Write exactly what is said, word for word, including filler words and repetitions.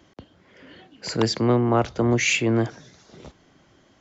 с восьмым марта мужчины